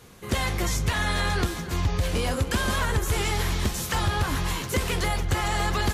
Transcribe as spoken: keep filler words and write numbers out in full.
Lekker staan, ja we gaan hem zien.